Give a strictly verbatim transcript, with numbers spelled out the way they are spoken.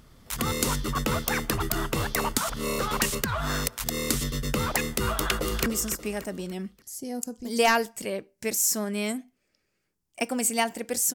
Mi sono spiegata bene. Sì, ho capito. Le altre persone, è come se le altre persone